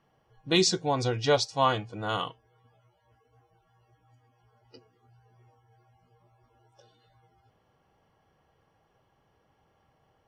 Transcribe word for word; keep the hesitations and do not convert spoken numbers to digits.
Basic ones are just fine for now.